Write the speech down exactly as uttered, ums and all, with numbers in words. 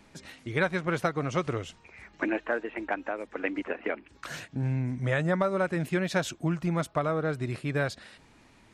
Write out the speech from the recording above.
Y gracias por estar con nosotros. Buenas tardes, encantado por la invitación. Mm, me han llamado la atención esas últimas palabras dirigidas